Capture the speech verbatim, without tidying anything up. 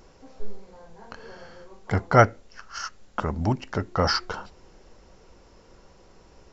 какашка будь какашка